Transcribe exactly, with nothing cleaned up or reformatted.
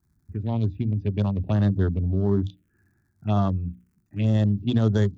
As long as humans have been on the planet, there have been wars. Um, and, you know, the